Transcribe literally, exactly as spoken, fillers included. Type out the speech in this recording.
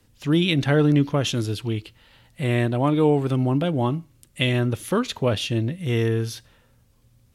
Three entirely new questions this week, and I want to go over them one by one. And the first question is,